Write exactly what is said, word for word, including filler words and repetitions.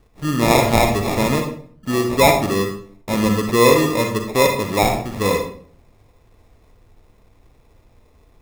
Do not have the Senate to executive on the majority of the court of last resort.